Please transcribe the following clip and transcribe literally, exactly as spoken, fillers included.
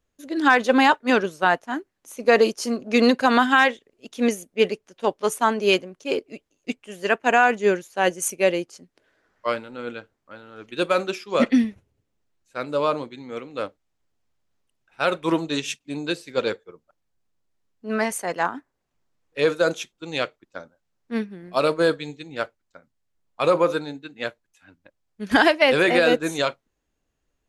Düzgün harcama yapmıyoruz zaten. Sigara için günlük ama her ikimiz birlikte toplasan diyelim ki ü- üç yüz lira para harcıyoruz sadece sigara için. Aynen öyle. Aynen öyle. Bir de bende şu var. Sende var mı bilmiyorum da. Her durum değişikliğinde sigara yapıyorum ben. Mesela. Evden çıktın yak bir tane. Hı hı. Arabaya bindin yak bir tane. Arabadan indin yak bir tane. Evet, Eve geldin evet. yak.